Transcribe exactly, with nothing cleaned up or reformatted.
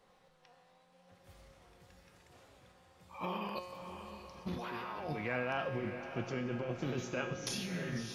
Wow! We got it out. We, between the both of us, that was